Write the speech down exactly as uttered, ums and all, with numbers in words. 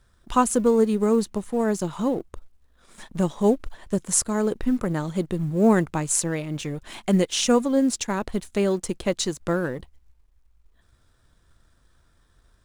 Possibility rose before as a hope. The hope that the Scarlet Pimpernel had been warned by Sir Andrew, and that Chauvelin's trap had failed to catch his bird.